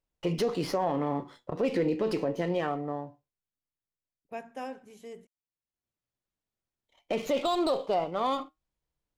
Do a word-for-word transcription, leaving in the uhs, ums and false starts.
Che giochi sono? Ma poi i tuoi nipoti quanti anni hanno? quattordici. E secondo te, no?